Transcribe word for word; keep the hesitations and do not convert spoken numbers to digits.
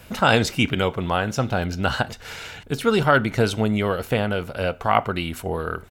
Sometimes keep an open mind, sometimes not. It's really hard because when you're a fan of a property for